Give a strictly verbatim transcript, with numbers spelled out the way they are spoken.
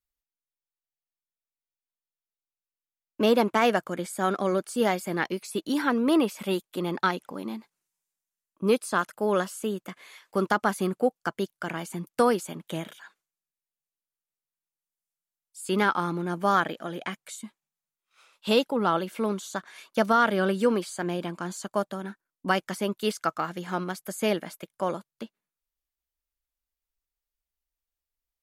Meidän päiväkodissa on ollut sijaisena yksi ihan menisriikkinen aikuinen. Nyt saat kuulla siitä, kun tapasin Kukka-Pikkaraisen toisen kerran. Sinä aamuna Vaari oli äksy. Heikulla oli flunssa ja Vaari oli jumissa meidän kanssa kotona, vaikka sen kiskakahvihammasta selvästi kolotti.